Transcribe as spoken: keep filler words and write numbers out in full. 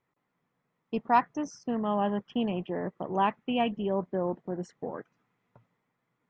He practiced sumo as a teenager but lacked the ideal build for the sport.